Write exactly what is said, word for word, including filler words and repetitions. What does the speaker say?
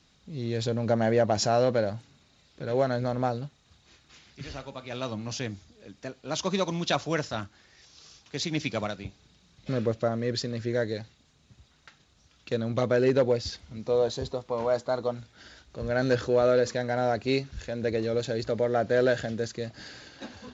Y eso nunca me había pasado, pero, pero bueno, es normal, ¿no? Tienes la copa aquí al lado, no sé. Te, la has cogido con mucha fuerza. ¿Qué significa para ti? Pues para mí significa que, que en un papelito, pues en todos estos, pues voy a estar con, con grandes jugadores que han ganado aquí, gente que yo los he visto por la tele, gente que,